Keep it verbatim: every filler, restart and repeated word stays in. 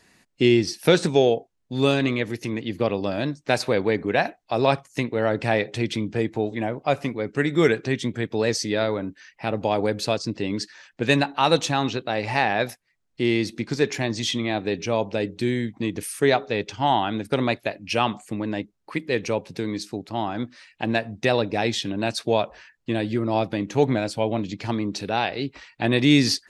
is, first of all, learning everything that you've got to learn. That's where we're good at. I like to think we're okay at teaching people, you know, I think we're pretty good at teaching people S E O and how to buy websites and things. But then the other challenge that they have is because they're transitioning out of their job, they do need to free up their time. They've got to make that jump from when they quit their job to doing this full time, and that delegation. And that's what, you know, you and I have been talking about. That's why I wanted you to come in today. And it is